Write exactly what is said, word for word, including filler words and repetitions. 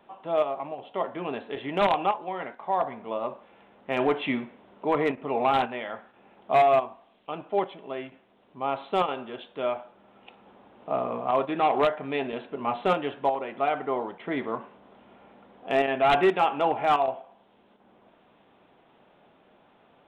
uh, I'm going to start doing this. As you know, I'm not wearing a carving glove, and what you go ahead and put a line there. Uh, unfortunately, my son just, uh, uh, I do not recommend this, but my son just bought a Labrador Retriever, and I did not know how